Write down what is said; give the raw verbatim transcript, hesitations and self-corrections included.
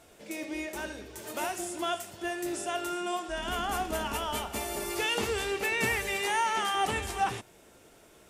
بقلب بس ما بتنزل له دمعة.